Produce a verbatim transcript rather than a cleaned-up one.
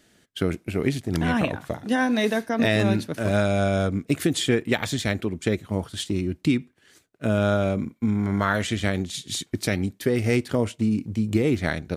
Zo, zo is het in Amerika ah, ja. ook vaak. Ja, nee, daar kan ik en, wel iets bij uh, ik vind ze, ja, ze zijn tot op zekere hoogte stereotyp. Uh, maar ze zijn, het zijn niet twee hetero's die, die gay zijn.